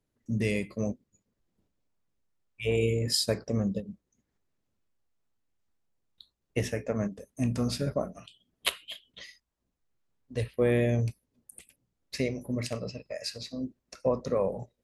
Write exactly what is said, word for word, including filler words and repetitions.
de como exactamente, exactamente. Entonces, bueno, después seguimos conversando acerca de eso. Son otro,